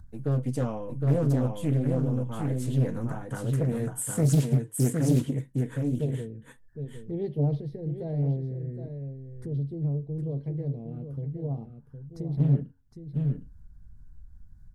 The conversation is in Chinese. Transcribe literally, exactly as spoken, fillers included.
一个比较没有那么剧烈运动的话，其实也能打打得特别刺激，也可以也可以。对对对对，因为主要是现在就是经常工作看电脑啊、头部啊，经常经常。